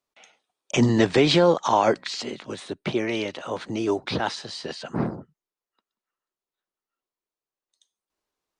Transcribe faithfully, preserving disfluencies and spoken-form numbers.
In the visual arts it was the period of Neoclassicism.